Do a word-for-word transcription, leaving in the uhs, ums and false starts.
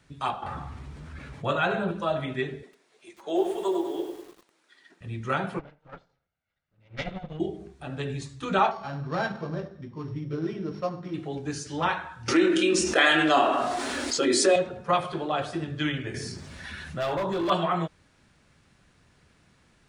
up. What Ali ibn Abi Talib did, he called for the wudu and he drank from it first. And then he stood up and drank from it because he believed that some people dislike drinking standing up. So he said, Prophet, I've seen him doing this. Now, radiallahu anhu,